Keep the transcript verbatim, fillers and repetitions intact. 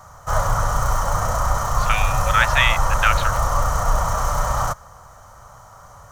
So when I say the ducks are